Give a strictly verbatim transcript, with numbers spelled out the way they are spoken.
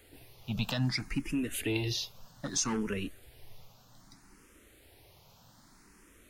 He begins repeating the phrase, "It's all right."